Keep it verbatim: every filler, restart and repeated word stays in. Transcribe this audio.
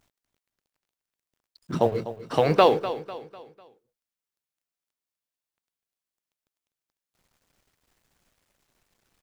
红红豆，